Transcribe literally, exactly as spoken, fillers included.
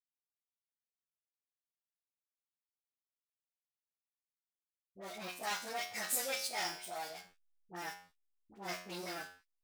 Böyle etrafına kasırga çıkarmış o adam. Ha. Evet bildim.